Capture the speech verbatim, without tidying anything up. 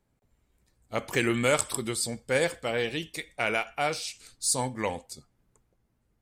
Après le meurtre de son père par Eric à la hache sanglante.